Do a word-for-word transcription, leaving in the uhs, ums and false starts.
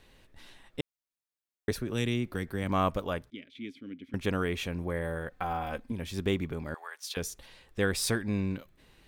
Very sweet lady, great grandma, but like, yeah, she is from a different generation where, uh, you know, she's a baby boomer, where it's just there are certain